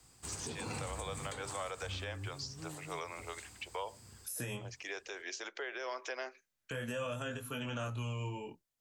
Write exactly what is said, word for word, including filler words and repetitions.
Não tava rolando na mesma hora da Champions, tava rolando um jogo de futebol, Sim. mas queria ter visto. Ele perdeu ontem, né? Perdeu, aham, ele foi eliminado